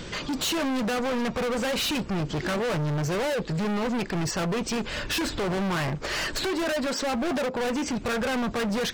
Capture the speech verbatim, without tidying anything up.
И чем недовольны правозащитники, кого они называют виновниками событий шестого мая? В студии «Радио Свобода» руководитель программы поддержки